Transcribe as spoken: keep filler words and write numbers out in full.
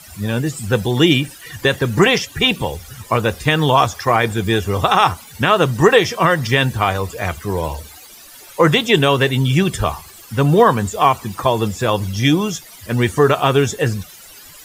You know, this is the belief that the British people are the ten lost tribes of Israel. Ah, now the British aren't Gentiles after all. Or did you know that in Utah, the Mormons often call themselves Jews and refer to others as